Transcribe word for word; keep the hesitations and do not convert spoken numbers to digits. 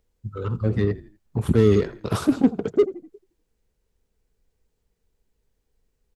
เออโอเคบุฟเฟ่ต์